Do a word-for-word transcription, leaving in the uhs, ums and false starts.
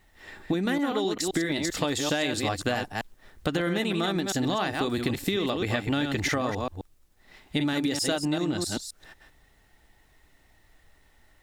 We may not all experience close shaves like that, but there are many moments in life where we can feel like we have no control. It may be a sudden illness,